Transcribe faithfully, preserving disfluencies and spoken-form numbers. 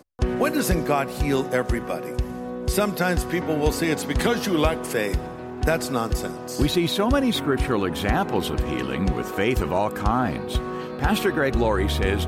Why doesn't God heal everybody? Sometimes people will say it's because you lack faith. That's nonsense. We see so many scriptural examples of healing with faith of all kinds. Pastor Greg Laurie says